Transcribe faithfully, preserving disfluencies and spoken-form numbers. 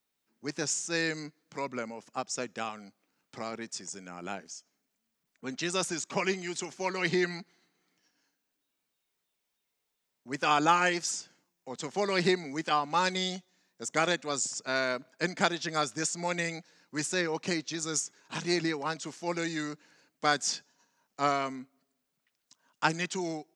with the same problem of upside down priorities in our lives. When Jesus is calling you to follow him with our lives, or to follow him with our money, as Garrett was uh, encouraging us this morning, we say, okay, Jesus, I really want to follow you, but um, I need to